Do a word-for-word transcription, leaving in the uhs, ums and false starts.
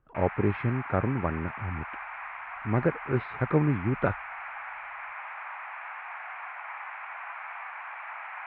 operation کرُن وننہٕ آمُت، مگر أسۍ ہٮ۪کو نہٕ یوٗتاہ